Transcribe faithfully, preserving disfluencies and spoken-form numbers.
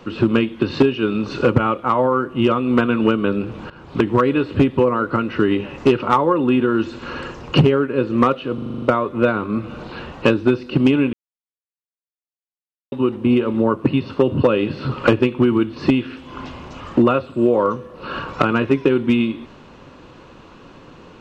who make decisions about our young men and women, the greatest people in our country, if our leaders cared as much about them as this community, would be a more peaceful place. I think we would see less war, and I think they would be